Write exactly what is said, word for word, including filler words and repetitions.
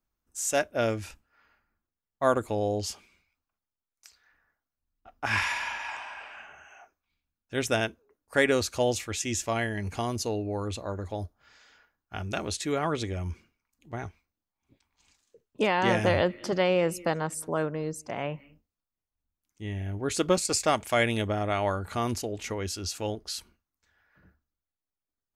set of articles. There's that Kratos calls for ceasefire in console wars article. Um, that was two hours ago. Wow. Yeah, yeah. There, today has been a slow news day. Yeah, we're supposed to stop fighting about our console choices, folks.